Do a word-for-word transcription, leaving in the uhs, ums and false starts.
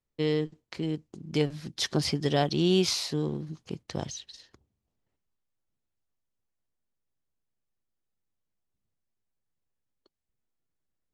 que, que devo desconsiderar isso? O que é que tu achas?